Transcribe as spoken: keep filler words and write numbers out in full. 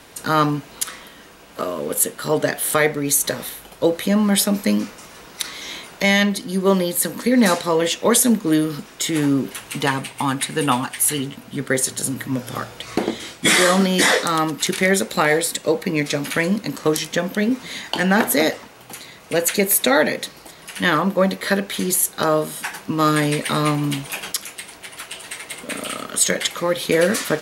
um, oh, what's it called, that fibery stuff, opium or something. And you will need some clear nail polish or some glue to dab onto the knot so you, your bracelet doesn't come apart. You will need um, two pairs of pliers to open your jump ring and close your jump ring, and that's it. Let's get started. Now I'm going to cut a piece of my um, uh, stretch cord here. If I